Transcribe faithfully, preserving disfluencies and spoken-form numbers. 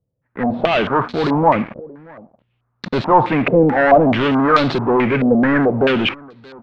inside. Verse forty-one. The Philistine came on and drew near unto David, and the man that bare the